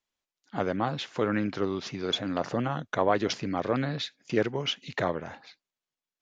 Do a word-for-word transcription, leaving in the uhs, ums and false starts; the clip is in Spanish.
Además fueron introducidos en la zona caballos cimarrones, ciervos y cabras.